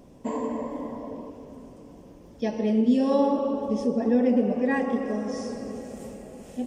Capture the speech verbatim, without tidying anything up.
que aprendió de sus valores democráticos,